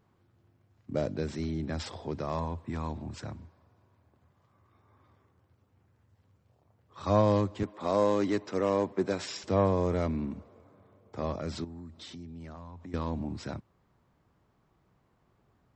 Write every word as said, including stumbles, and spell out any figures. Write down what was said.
بعد از این از خدا بیاموزم. خاک پای تو را به دست آرم تا از او کیمیا بیاموزم.